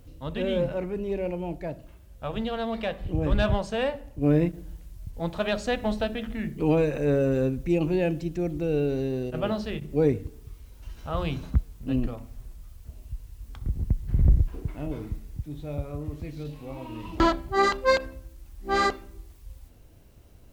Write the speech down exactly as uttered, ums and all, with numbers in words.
En deux euh, lignes. À revenir à l'avant quatre. À revenir à l'avant quatre. Ouais. On avançait. Oui. On traversait, puis on se tapait le cul. Ouais, euh, puis on faisait un petit tour de... À balancer. Oui. Ah oui, d'accord. Mm. Ah oui, tout ça, on s'est fait de voir. Mais...